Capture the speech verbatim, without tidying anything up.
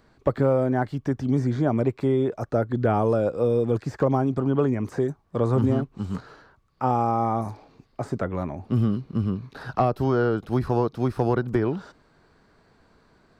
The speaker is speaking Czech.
Pak uh, nějaký ty týmy z Jižní Ameriky a tak dále. Uh, velký zklamání pro mě byli Němci, rozhodně. Mm-hmm. A asi takhle, no. Mm-hmm. A tvůj, tvůj, favor, tvůj favorit byl?